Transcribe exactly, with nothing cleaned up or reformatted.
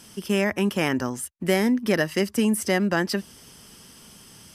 care and candles. Then get a fifteen stem bunch of